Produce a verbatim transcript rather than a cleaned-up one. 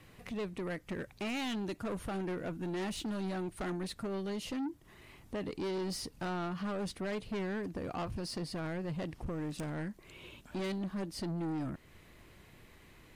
executive director and the co-founder of the National Young Farmers Coalition that is uh, housed right here. The offices are, the headquarters are, in Hudson, New York.